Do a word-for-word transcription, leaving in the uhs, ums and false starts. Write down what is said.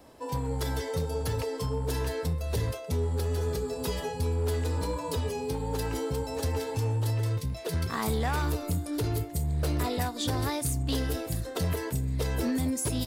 Alors, alors je respire, même si